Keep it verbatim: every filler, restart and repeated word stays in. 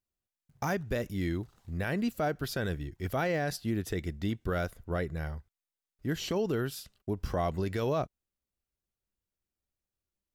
I bet you ninety-five percent of you, if I asked you to take a deep breath right now, your shoulders would probably go up.